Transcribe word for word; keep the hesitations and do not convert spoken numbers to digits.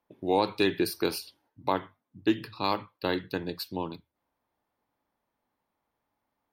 what they discussed, but Big Heart died the next morning.